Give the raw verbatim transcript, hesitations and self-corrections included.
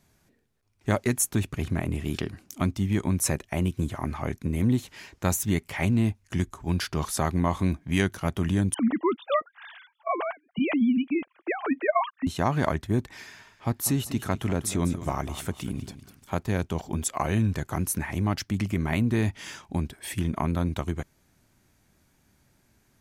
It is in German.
Ja, jetzt durchbrechen wir eine Regel, an die wir uns seit einigen Jahren halten, nämlich, dass wir keine Glückwunschdurchsagen machen. Wir gratulieren zum Geburtstag, aber derjenige, der heute achtzig Jahre alt wird, hat sich die Gratulation wahrlich verdient. Hat er doch uns allen, der ganzen Heimatspiegel-Gemeinde und vielen anderen darüber